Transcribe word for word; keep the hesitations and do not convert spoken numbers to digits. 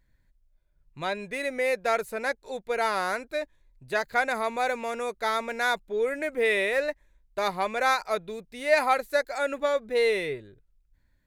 मन्दिरमे दर्शनक उपरान्त जखन हमर मनोकामना पूर्ण भेल तऽ हमरा अद्वितीय हर्षक अनुभव भेल।